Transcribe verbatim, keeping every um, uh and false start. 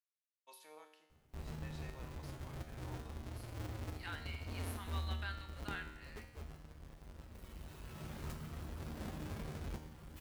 basıyorlar ki içinde şey var, basın var yani. Yani insan valla ben de o kadar